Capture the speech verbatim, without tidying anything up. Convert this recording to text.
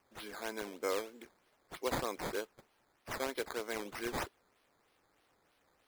du Annenberg, soixante-sept, cent quatre-vingt-dix